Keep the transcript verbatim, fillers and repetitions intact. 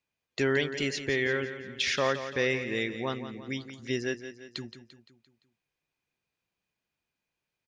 During this period, Short paid a one-week visit to